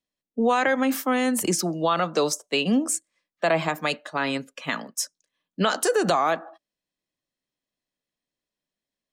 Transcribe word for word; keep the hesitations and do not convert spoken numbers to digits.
Water, my friends, is one of those things that I have my clients count. Not to the dot,